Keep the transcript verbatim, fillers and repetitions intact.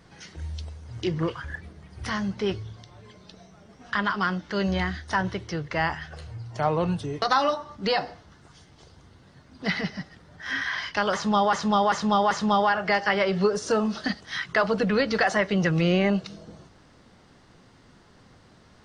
Ibu cantik. Anak mantunya cantik juga. Calon sih. Kau tahu lo? Diam. Kalau semua semua semua semua warga kayak Ibu Sum, gak butuh duit juga saya pinjemin.